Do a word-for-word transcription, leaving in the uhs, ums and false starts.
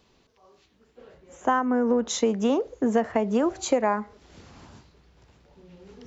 самый лучший день заходил вчера